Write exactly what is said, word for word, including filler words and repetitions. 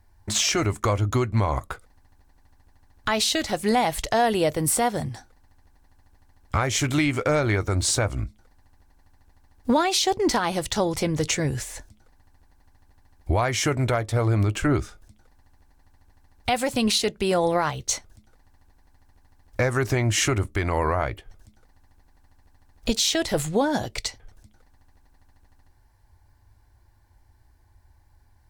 Should have got a good mark. I should have left earlier than seven. I should leave earlier than seven. Why shouldn't I have told him the truth? Why shouldn't I tell him the truth? Everything should be all right. Everything should have been all right. It should have worked.